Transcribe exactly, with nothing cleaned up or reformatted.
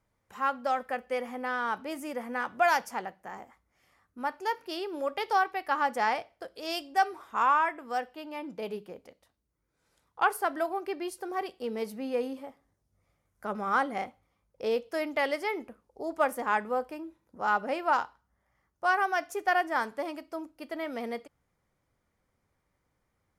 भाग दौड़ करते रहना, बिजी रहना बड़ा अच्छा लगता है। मतलब कि मोटे तौर पे कहा जाए तो एकदम हार्ड वर्किंग एंड डेडिकेटेड। और सब लोगों के बीच तुम्हारी इमेज भी यही है। कमाल है, एक तो इंटेलिजेंट, ऊपर से हार्ड वर्किंग। वाह भाई वाह। पर हम अच्छी तरह जानते हैं कि तुम कितने मेहनती